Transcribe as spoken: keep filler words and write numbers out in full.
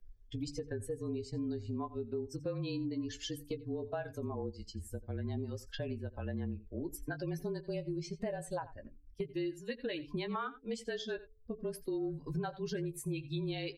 Oczywiście ten sezon jesienno-zimowy był zupełnie inny niż wszystkie. Było bardzo mało dzieci z zapaleniami oskrzeli, zapaleniami płuc. Natomiast one pojawiły się teraz latem. Kiedy zwykle ich nie ma, myślę, że po prostu w naturze nic nie ginie